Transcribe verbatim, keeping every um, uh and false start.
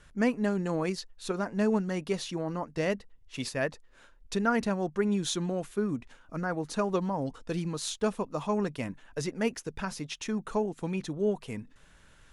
"Make no noise, so that no one may guess you are not dead," she said. "Tonight I will bring you some more food, and I will tell the mole that he must stuff up the hole again, as it makes the passage too cold for me to walk in."